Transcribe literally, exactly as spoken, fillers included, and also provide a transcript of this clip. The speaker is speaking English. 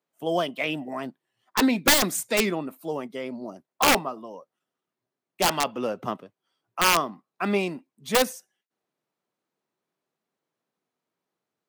floor in game one. I mean, Bam stayed on the floor in game one. Oh, my Lord. Got my blood pumping. Um, I mean, just